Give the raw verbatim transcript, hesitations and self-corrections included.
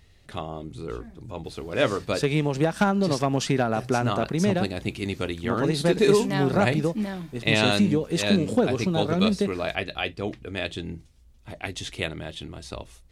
comms or Bumbles or whatever, but seguimos viajando, nos vamos a ir a la planta primera. I think anybody yearns to do, es muy rápido, no. es muy sencillo, es como un juego, es una realmente. Like, I, I don't imagine, I, I just can't imagine myself